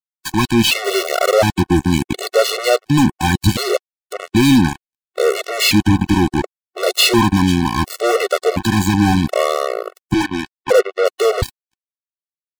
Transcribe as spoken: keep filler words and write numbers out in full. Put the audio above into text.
Выключение радио, даже не одну, а две. Параллельно. Ведущие друг другу. На черном фоне таком грозовом. Первый.